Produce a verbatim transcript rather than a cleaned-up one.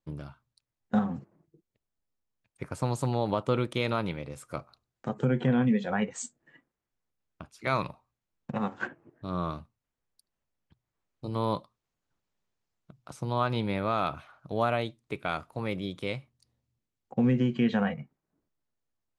んだ。うん。てか、そもそもバトル系のアニメですか？バトル系のアニメじゃないです。あ、違うの？うん。うん。その、そのアニメは、お笑いってか、コメディ系？コメディ系じゃないね。